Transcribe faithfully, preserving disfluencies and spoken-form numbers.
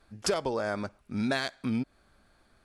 double M, Matt.